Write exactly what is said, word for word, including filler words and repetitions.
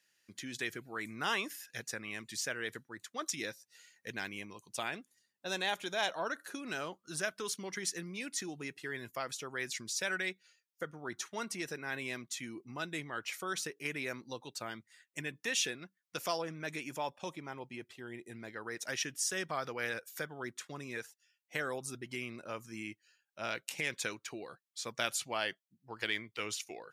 Tuesday, February ninth at ten a.m. to Saturday, February twentieth at nine a.m. local time. And then after that, Articuno, Zapdos, Moltres, and Mewtwo will be appearing in five-star raids from Saturday, February twentieth at nine a.m. to Monday, March first at eight a.m. local time. In addition, the following Mega Evolved Pokemon will be appearing in Mega Raids. I should say, by the way, that February twentieth heralds the beginning of the uh, Kanto tour. So that's why we're getting those four.